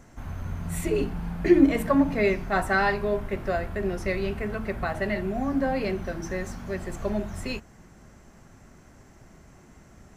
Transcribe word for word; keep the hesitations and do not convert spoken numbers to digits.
Sí, es como que pasa algo que todavía pues no sé bien qué es lo que pasa en el mundo y entonces pues es como, sí,